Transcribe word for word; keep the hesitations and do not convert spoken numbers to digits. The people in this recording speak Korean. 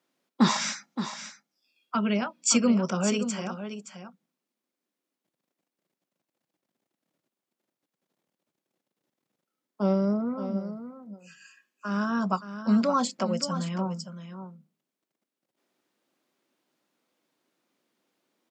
아, 그래요? 지금보다 활기차요? 활기차요? 어, 아, 막 아, 운동하셨다고 했잖아요.